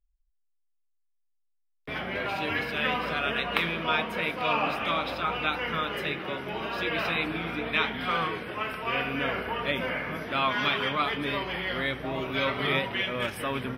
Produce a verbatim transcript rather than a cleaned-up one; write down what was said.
Sugar Shane, shout out to M M I Takeover, Star Shop dot com Takeover, Sugar Shane Music dot com. You already know. Hey, dog Mike the Rock Man, Red Bull, we over here at uh, Soldier